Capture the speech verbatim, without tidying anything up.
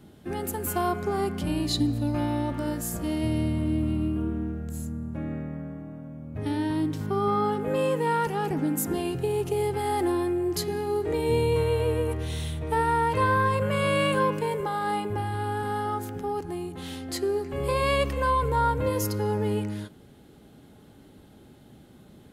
Reverence and supplication for all the saints, and for me that utterance may be given unto me, that I may open my mouth boldly to make known the mystery